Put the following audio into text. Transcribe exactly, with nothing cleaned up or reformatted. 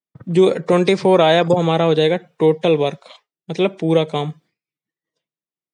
जो twenty four आया वो हमारा हो जाएगा टोटल वर्क, मतलब पूरा काम।